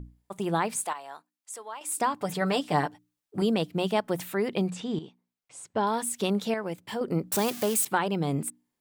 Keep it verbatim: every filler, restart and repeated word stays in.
healthy lifestyle, so why stop with your makeup? We make makeup with fruit and tea, spa skincare with potent plant-based vitamins,